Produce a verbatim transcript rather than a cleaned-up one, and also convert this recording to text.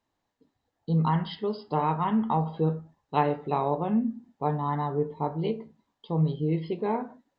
Im Anschluss daran auch für Ralph Lauren, Banana Republic, Tommy Hilfiger